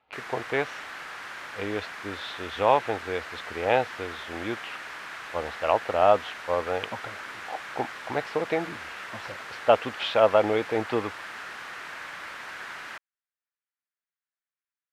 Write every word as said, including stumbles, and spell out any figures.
O que acontece a estes jovens, a estas crianças, os miúdos, podem estar alterados, podem... Okay. Como, como é que são atendidos? Okay. Se está tudo fechado à noite em todo